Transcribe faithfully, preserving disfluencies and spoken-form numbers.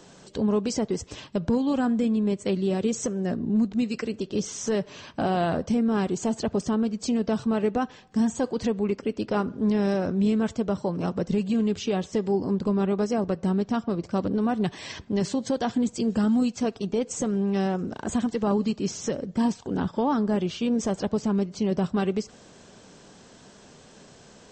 სტუმრობისათვის. ბოლო რამდენიმე წელი არის მუდმივი კრიტიკის თემა არის სასწრაფო სამედიცინო დახმარება, განსაკუთრებული კრიტიკა მიემართება ხოლმე ალბათ რეგიონებში არსებულ მდგომარეობაზე, ალბათ დამეთანხმებით ქალბატონო მარინა, სულ ცოტა ხნის წინ გამოიცა კიდეც სახელმწიფო აუდიტის დასკვნა, ხო, ანგარიში სასწრაფო სამედიცინო დახმარების